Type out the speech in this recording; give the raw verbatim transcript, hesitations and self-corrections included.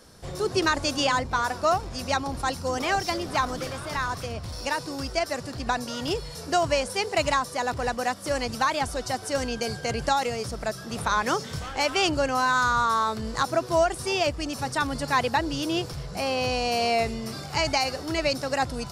Tutti i martedì al parco di Via Monfalcone organizziamo delle serate gratuite per tutti i bambini, dove sempre grazie alla collaborazione di varie associazioni del territorio e soprattutto di Fano eh, vengono a, a proporsi, e quindi facciamo giocare i bambini eh, ed è un evento gratuito.